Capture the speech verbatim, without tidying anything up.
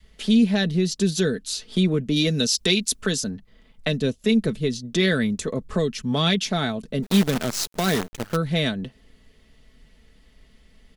If he had his deserts, he would be in the state's prison. And to think of his daring to approach my child and even aspire to her hand."